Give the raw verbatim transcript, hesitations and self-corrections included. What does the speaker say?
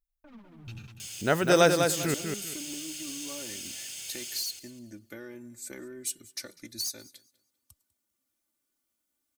Nevertheless, Nevertheless it's true. The lion takes in the barren farers of Chartley descent.